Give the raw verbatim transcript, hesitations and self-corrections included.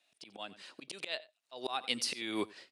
D one. We do get a lot into